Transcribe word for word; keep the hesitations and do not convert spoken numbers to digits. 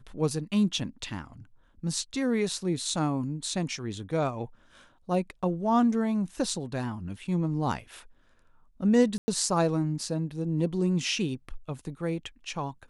was an ancient town, mysteriously sown centuries ago, like a wandering thistledown of human life, amid the silence and the nibbling sheep of the great chalk